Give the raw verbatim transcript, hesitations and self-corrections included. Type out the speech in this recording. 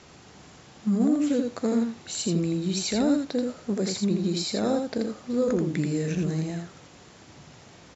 Музыка семидесятых восьмидесятых зарубежная.